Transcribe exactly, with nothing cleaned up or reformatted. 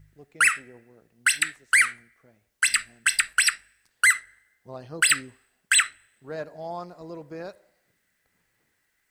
look into your word. In Jesus' name we pray. Amen. Well, I hope you read on a little bit